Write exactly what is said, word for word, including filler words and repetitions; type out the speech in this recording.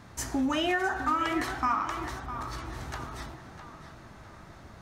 Square on top.